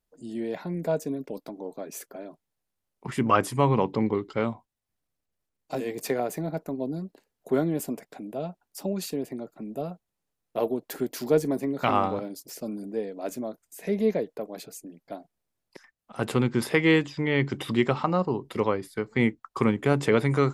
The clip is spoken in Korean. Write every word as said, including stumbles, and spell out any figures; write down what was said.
이외에 한 가지는 또 어떤 거가 있을까요? 혹시 마지막은 어떤 걸까요? 아, 예, 제가 생각했던 거는 고양이를 선택한다, 성우 씨를 생각한다, 라고 그 두 가지만 생각하는 아, 거였었는데 마지막 세 개가 있다고 하셨으니까. 아, 저는 그 세 개 중에 그 두 개가 하나로 들어가 있어요. 그니- 그러니까 제가 생각한